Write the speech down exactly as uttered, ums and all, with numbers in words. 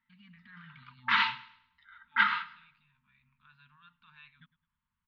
लेकिन रिटायरमेंट लेंगे। क्या है भाई, इनका ज़रूरत तो है क्योंकि